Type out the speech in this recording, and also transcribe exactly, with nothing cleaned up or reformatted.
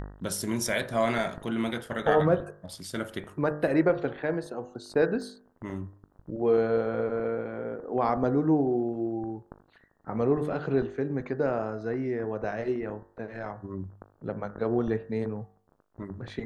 بس من ساعتها وانا كل ما اجي اتفرج هو على مات السلسله افتكره. مات تقريبا في الخامس او في السادس. مم. و... وعملوا له عملوا له في اخر الفيلم كده زي وداعية وبتاع، مم. لما جابوا الاتنين مم. ماشيين